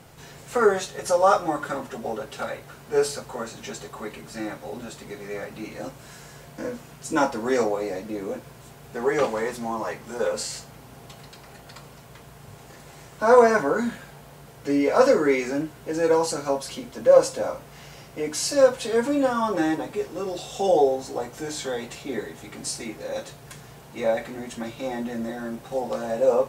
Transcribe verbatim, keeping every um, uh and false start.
First, it's a lot more comfortable to type. This, of course, is just a quick example, just to give you the idea. It's not the real way I do it. The real way is more like this. However, the other reason is it also helps keep the dust out. Except every now and then I get little holes like this right here, if you can see that. Yeah, I can reach my hand in there and pull that up.